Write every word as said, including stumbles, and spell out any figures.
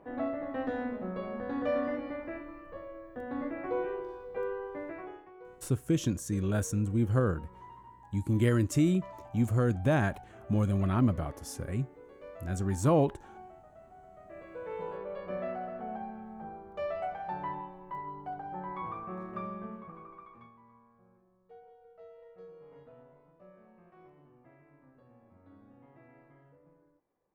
Sufficiency lessons we've heard. You can guarantee you've heard that more than what I'm about to say. As a result,